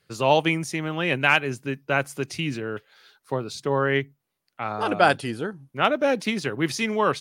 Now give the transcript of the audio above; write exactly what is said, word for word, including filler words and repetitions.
dissolving seemingly, and that is the that's the teaser for the story. Uh, not a bad teaser. Not a bad teaser. We've seen worse.